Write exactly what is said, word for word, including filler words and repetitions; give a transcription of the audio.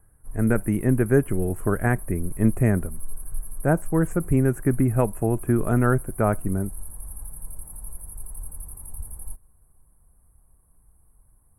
and that the individuals were acting in tandem. That's where subpoenas could be helpful to unearth documents